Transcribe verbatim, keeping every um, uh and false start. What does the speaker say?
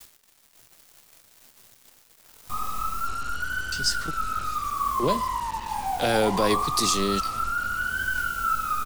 C'est cool. Ouais. Euh, bah écoute, j'ai...